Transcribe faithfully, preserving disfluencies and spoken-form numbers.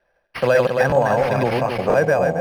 select analyze single stock provider